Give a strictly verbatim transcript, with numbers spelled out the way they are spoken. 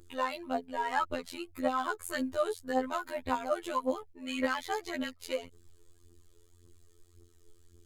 Line બદલાયા પછી ગ્રાહક સંતોષ દરમાં ઘટાડો જોવો નિરાશાજનક છે.